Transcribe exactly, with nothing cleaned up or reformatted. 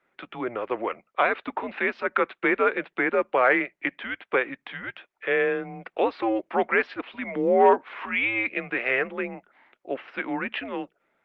to do another one. I have to confess I got better and better by etude by etude, and also progressively more free in the handling of the original